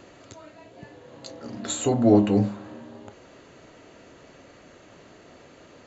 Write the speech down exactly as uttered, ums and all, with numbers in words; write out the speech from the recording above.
в субботу